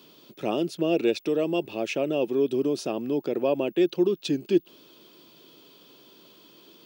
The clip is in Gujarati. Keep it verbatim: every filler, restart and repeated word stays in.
ફ્રાન્સમાં રેસ્ટોરાંમાં ભાષાના અવરોધોનો સામનો કરવા માટે થોડો ચિંતિત